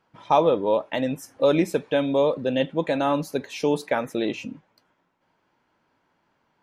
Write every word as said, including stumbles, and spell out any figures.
However, and in early September, the network announced the show's cancellation.